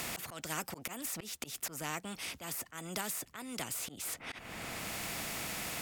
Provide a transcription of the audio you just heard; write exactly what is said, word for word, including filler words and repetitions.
Frau Draco ganz wichtig zu sagen, dass anders anders hieß.